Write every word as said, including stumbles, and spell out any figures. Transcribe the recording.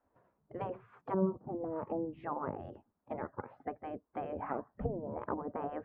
they still cannot enjoy intercourse. Like they, they have pain or they